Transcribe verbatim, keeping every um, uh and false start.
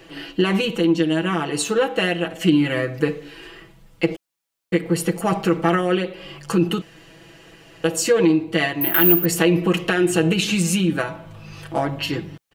la vita in generale sulla terra finirebbe. E per queste quattro parole, con tutte le azioni interne, hanno questa importanza decisiva oggi.